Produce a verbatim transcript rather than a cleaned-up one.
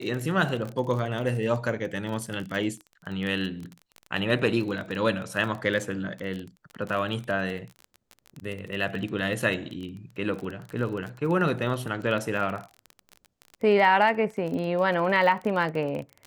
Y encima es de los pocos ganadores de Oscar que tenemos en el país a nivel, a nivel película. Pero bueno, sabemos que él es el, el protagonista de, de, de la película esa y, y qué locura, qué locura. Qué bueno que tenemos un actor así, la verdad. Sí, la verdad que sí. Y bueno, una lástima que,